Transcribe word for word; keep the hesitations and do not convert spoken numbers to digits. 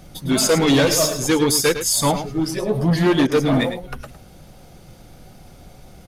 de Samoyas, zéro sept, cent Boulieu-les-Annonay